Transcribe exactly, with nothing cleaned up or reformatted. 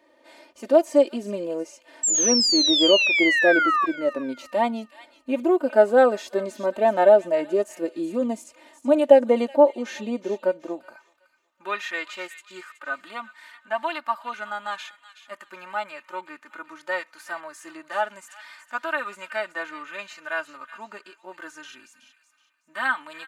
Ситуация изменилась. Джинсы и газировка перестали быть предметом мечтаний, и вдруг оказалось, что, несмотря на разное детство и юность, мы не так далеко ушли друг от друга. Большая часть их проблем до боли похожа на наши. Это понимание трогает и пробуждает ту самую солидарность, которая возникает даже у женщин разного круга и образа жизни. Да, мы не